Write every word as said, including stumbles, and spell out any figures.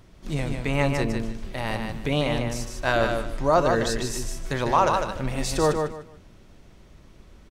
you know, bands and, and bands of brothers, is, there's a lot of them. I mean, historic